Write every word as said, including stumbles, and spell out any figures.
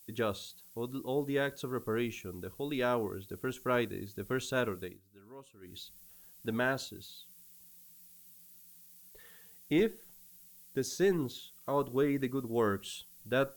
just all the, all the acts of reparation, the holy hours, the first Fridays, the first Saturdays, the rosaries, the masses. If the sins outweigh the good works, that